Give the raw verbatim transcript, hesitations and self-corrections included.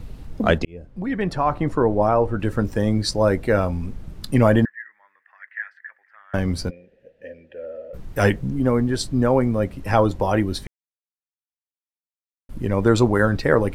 idea? We've been talking for a while for different things. Like, um, you know, I'd interviewed him on the podcast a couple times, and and uh, I, you know, and just knowing like how his body was feeling. You know, there's a wear and tear. Like